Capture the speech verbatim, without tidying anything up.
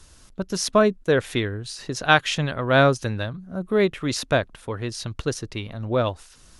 But despite their fears, his action aroused in them a great respect for his simplicity and wealth.